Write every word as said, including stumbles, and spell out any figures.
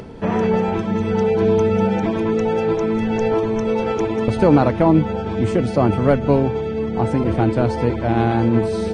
Still Maricon, you should have signed for Red Bull. I think you're fantastic, and